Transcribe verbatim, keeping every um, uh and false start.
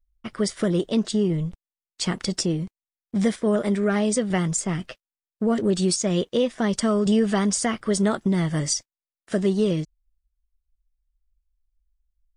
Sack was fully in tune. Chapter two. The Fall and Rise of Van Sack. What would you say if I told you Van Sack was not nervous? For the years